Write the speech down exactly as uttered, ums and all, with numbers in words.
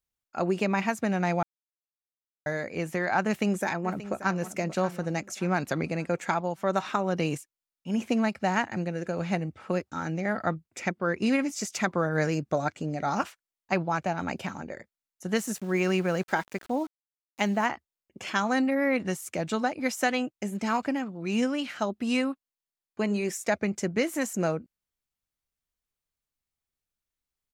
a weekend my husband and I want, or is there other things that I want to put on the schedule for the next few months? Are we going to go travel for the holidays? Anything like that, I'm going to go ahead and put on there, or temporary, even if it's just temporarily blocking it off. I want that on my calendar. So this is really, really practical. And that calendar, the schedule that you're setting, is now going to really help you when you step into business mode.